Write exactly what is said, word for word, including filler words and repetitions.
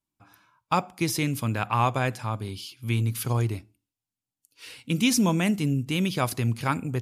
Abgesehen von der Arbeit habe ich wenig Freude. In diesem Moment, in dem ich auf dem Krankenbett